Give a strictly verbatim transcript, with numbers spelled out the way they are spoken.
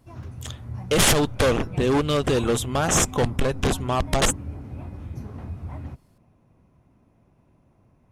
Es autor de uno de los más completos mapas